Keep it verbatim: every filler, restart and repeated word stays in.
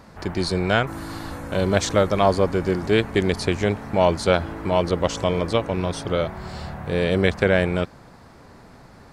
dizindən məşqlərdən azad edildi. Bir neçə gün müalicə, müalicə başlanılacaq. Ondan sonra M R T rəyindən